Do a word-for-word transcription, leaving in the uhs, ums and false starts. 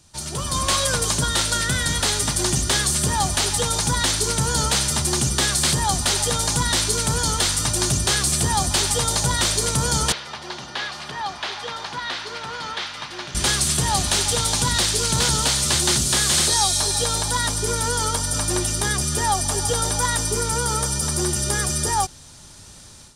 Push myself,